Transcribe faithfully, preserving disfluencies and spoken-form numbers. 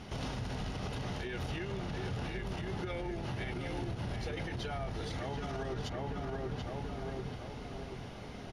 If you if, if you go and you take a job that's over the road, over the road, over the road,